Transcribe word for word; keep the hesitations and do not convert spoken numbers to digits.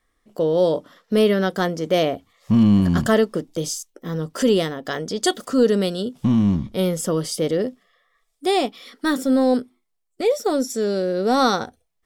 こう明瞭な感じで、うん、明るくってあのクリアな感じ、ちょっとクールめに演奏してる、うん、でまあそのネルソンスは